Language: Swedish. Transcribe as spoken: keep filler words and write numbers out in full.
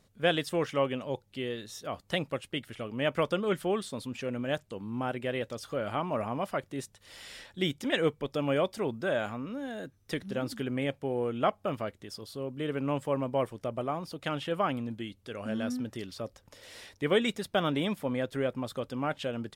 Väldigt svårslagen och ja, tänkbart spikförslag. Men jag pratade med Ulf Olsson som kör nummer ett då, Margaretas Sjöhammar. Och han var faktiskt lite mer uppåt än vad jag trodde. Han eh, tyckte mm. den skulle med på lappen faktiskt. Och så blir det väl någon form av barfotabalans och kanske vagnbyte då, har jag mm. läst mig till. Så att det var ju lite spännande info, men jag tror att man ska till match är en betydligt